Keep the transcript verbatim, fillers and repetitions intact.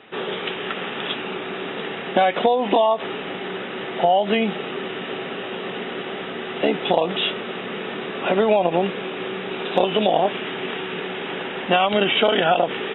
Now I closed off all the eight plugs, every one of them, closed them off. Now I'm going to show you how to